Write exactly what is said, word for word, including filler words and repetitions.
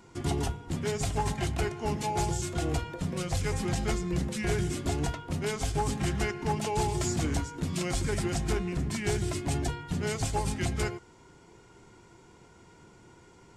Es porque te conozco, no es que tú estés mintiendo. Es porque me conoces, no es que yo esté mintiendo. Es porque te